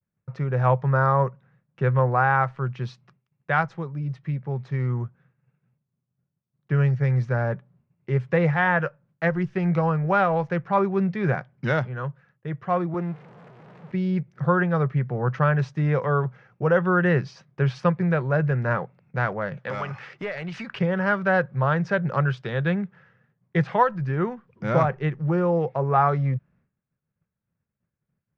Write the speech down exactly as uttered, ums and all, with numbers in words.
to to help them out, give them a laugh, or just that's what leads people to doing things that if they had everything going well, they probably wouldn't do that. Yeah. You know, they probably wouldn't be hurting other people or trying to steal or whatever it is. There's something that led them that that way. And uh. when yeah, and if you can have that mindset and understanding, it's hard to do, yeah. but it will allow you